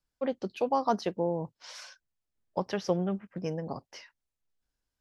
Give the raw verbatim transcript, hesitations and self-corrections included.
허리도 좁아가지고 어쩔 수 없는 부분이 있는 것 같아요.